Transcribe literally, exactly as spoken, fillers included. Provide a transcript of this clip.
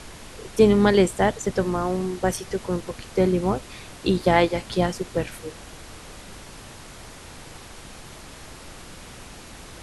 tiene un malestar, se toma un vasito con un poquito de limón y ya ella queda súper full.